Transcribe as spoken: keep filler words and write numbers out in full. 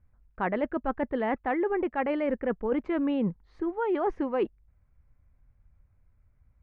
கடலுக்கு பக்கத்துல தள்ளுவண்டி கடையில இருக்கிற பொரிச்ச மீன் சுவையோ சுவை.